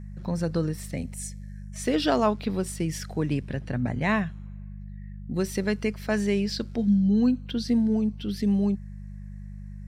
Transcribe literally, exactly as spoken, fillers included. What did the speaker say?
com os adolescentes. Seja lá o que você escolher para trabalhar, você vai ter que fazer isso por muitos e muitos e muitos